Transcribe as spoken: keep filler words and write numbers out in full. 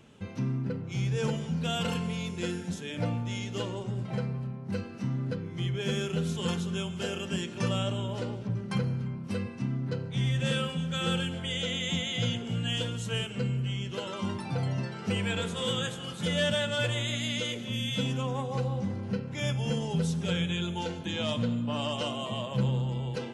Y de un carmín encendido, mi verso es de un verde claro. Y de un carmín encendido, mi verso es un ciervo herido que busca en el monte amparo.